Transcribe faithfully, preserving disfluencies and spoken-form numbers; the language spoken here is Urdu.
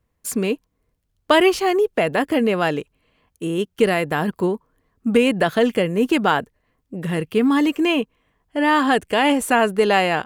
اس میں پریشانی پیدا کرنے والے ایک کرایہ دار کو بے دخل کرنے کے بعد گھر کے مالک نے راحت کا احساس دلایا۔